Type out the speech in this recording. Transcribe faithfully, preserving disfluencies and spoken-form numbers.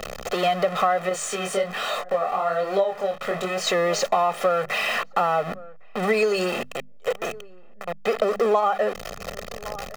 the end of harvest season, where our local producers offer um, really a lot of